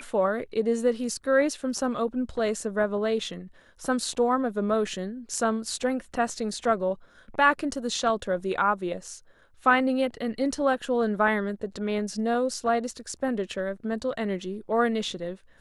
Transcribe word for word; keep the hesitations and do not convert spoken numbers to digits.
for, it is that he scurries from some open place of revelation, some storm of emotion, some strength-testing struggle, back into the shelter of the obvious, finding it an intellectual environment that demands no slightest expenditure of mental energy or initiative,